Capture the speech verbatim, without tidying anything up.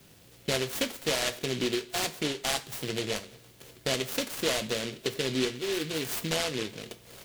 Now the sixth law is going to be the absolute opposite of the one. Now the sixth law then is going to be a very, very small movement.